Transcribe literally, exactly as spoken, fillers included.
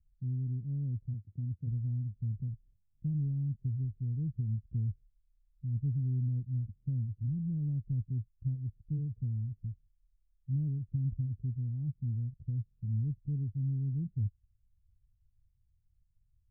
we will always have some sort of answer, but some of the answers which religions give, you know, doesn't really make much sense. And I'd more like like this type of spiritual answers. I know that sometimes people ask me that question, is Buddhism a religion?